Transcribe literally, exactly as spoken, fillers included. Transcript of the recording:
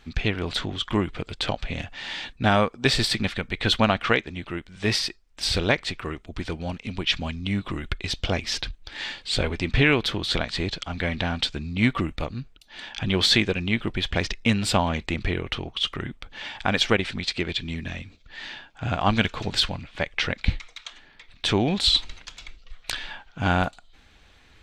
Imperial Tools group at the top here. Now this is significant because when I create the new group, this selected group will be the one in which my new group is placed. So with the Imperial Tools selected, I'm going down to the New Group button, and you'll see that a new group is placed inside the Imperial Tools group, and it's ready for me to give it a new name. Uh, I'm going to call this one Vectric Tools. Uh,